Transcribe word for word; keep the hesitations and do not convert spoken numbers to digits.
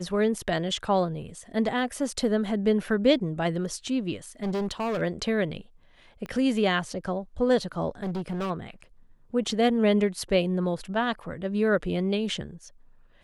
were in Spanish colonies, and access to them had been forbidden by the mischievous and intolerant tyranny, ecclesiastical, political, and economic, which then rendered Spain the most backward of European nations.